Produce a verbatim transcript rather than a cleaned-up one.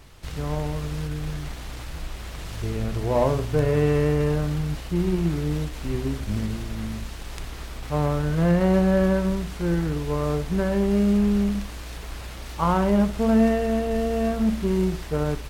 It was then she refused me. Her answer was nay. I have plenty such